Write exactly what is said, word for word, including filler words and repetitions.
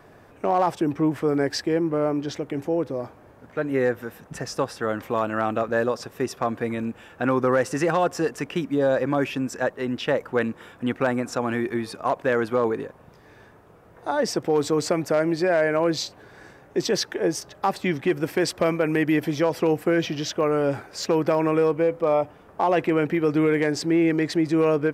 You know, I'll have to improve for the next game, but I'm just looking forward to that. Plenty of, of testosterone flying around up there, lots of fist pumping and, and all the rest. Is it hard to, to keep your emotions at, in check when, when you're playing against someone who, who's up there as well with you? I suppose so sometimes, yeah. You know, it's, it's just it's after you've given the fist pump and maybe if it's your throw first, you just got to slow down a little bit. But I like it when people do it against me. It makes me do a little bit